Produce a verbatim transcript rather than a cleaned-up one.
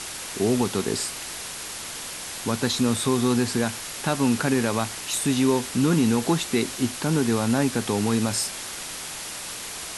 大事です。私の想像ですが、多分彼らは羊を野に残していったのではないかと思います。